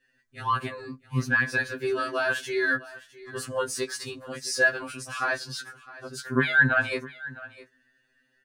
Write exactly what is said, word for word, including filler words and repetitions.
Youngkin, his max X F elo last year was one sixteen point seven, which was the highest of his career, ninety-eighth.